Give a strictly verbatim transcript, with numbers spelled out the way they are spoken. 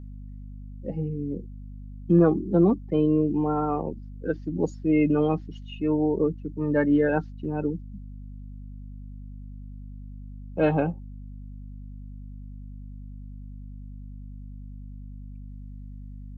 É, não, eu não tenho uma. Se você não assistiu, eu te recomendaria assistir Naruto. Aham.